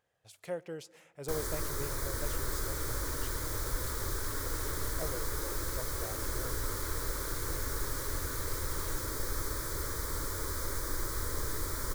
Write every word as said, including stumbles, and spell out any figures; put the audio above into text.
Characters, as always, thanks for being here. Thanks for listening. I really welcome back here.